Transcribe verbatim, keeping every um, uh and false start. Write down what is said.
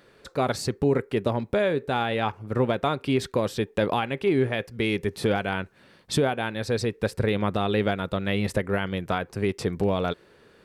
karssipurkki tuohon pöytään ja ruvetaan kiskoa sitten, ainakin yhdet biitit syödään, syödään ja se sitten striimataan livenä tonne Instagramin tai Twitchin puolelle.